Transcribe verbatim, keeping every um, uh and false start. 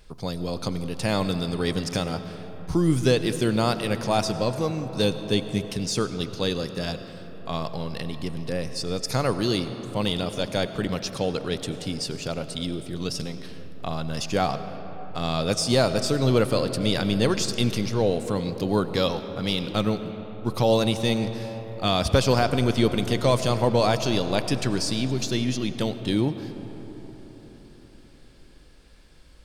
were playing well coming into town, and then the Ravens kind of proved that if they're not in a class above them, that they, they can certainly play like that uh, on any given day. So that's kind of really funny enough. That guy pretty much called it right to a T. So shout out to you if you're listening. Uh, nice job. Uh, that's yeah, that's certainly what it felt like to me. I mean, they were just in control from the word go. I mean, I don't recall anything uh, special happening with the opening kickoff. John Harbaugh actually elected to receive, which they usually don't do.